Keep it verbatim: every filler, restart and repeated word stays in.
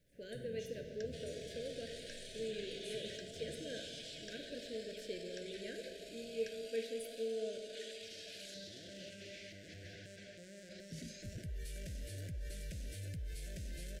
Складывать работу, учеба. Ну, если честно, Марк решил вообще мимо меня, и большинство...